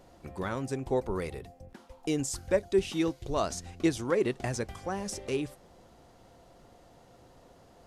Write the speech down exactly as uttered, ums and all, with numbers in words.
Grounds Incorporated. Inspecta Shield Plus is rated as a Class A